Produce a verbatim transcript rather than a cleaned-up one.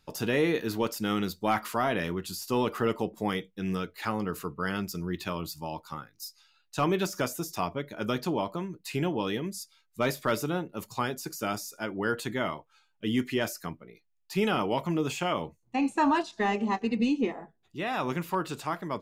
Today is what's known as Black Friday, which is still a critical point in the calendar for brands and retailers of all kinds. To help me discuss this topic, I'd like to welcome Tina Williams, Vice President of Client Success at Where to Go, a U P S company. Tina, welcome to the show. Thanks so much, Greg. Happy to be here. Yeah, looking forward to talking about